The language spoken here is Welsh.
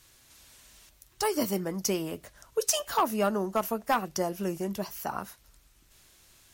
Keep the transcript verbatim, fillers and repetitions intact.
Doedd e ddim yn deg. Wyt ti'n cofio nhw'n gorfod gadael flwyddyn diwethaf?